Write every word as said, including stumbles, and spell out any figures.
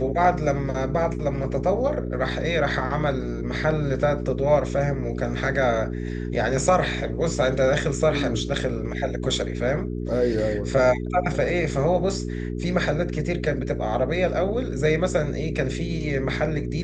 وبعد لما بعد لما تطور راح ايه راح عمل محل تلات ادوار، فاهم؟ وكان حاجة يعني صرح. بص انت داخل صرح مش داخل محل كشري، فاهم؟ ايوه ايوه. ف فايه فهو بص، في محلات كتير كانت بتبقى عربية الاول، زي مثلا ايه كان في محل جديد